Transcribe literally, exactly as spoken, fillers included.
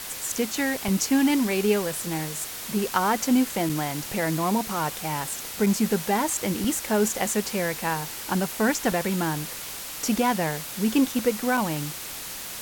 Stitcher and TuneIn Radio listeners, the Odd to Newfoundland Paranormal Podcast brings you the best in East Coast esoterica on the first of every month. Together, we can keep it growing.